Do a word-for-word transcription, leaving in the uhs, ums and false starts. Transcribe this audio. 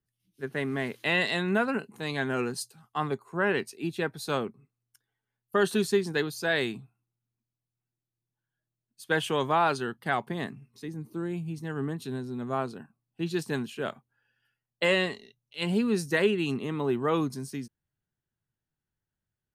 that they made. And, and another thing I noticed on the credits, each episode, first two seasons, they would say Special Advisor Kal Penn. Season three, he's never mentioned as an advisor. He's just in the show. And and he was dating Emily Rhodes in season